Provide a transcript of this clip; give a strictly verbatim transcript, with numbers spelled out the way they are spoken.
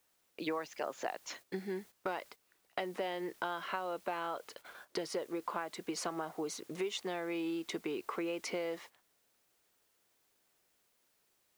your skill set. Mm-hmm. Right. And then uh, how about, does it require to be someone who is visionary, to be creative?